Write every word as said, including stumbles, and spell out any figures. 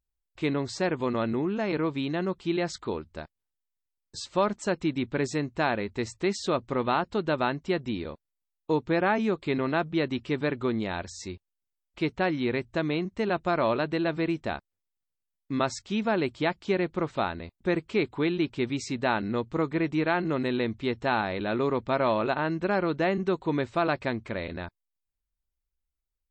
che non servono a nulla e rovinano chi le ascolta. Sforzati di presentare te stesso approvato davanti a Dio. Operaio che non abbia di che vergognarsi. Che tagli rettamente la parola della verità. Ma schiva le chiacchiere profane, perché quelli che vi si danno progrediranno nell'empietà e la loro parola andrà rodendo come fa la cancrena.